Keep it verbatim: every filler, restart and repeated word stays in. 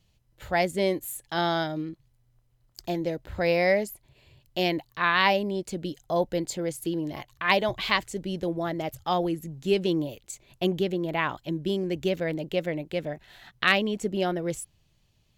presence um, and their prayers. And I need to be open to receiving that. I don't have to be the one that's always giving it and giving it out and being the giver and the giver and the giver. I need to be on the re-